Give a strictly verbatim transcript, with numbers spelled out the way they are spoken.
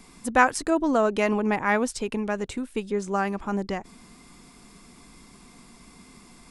I was about to go below again when my eye was taken by the two figures lying upon the deck.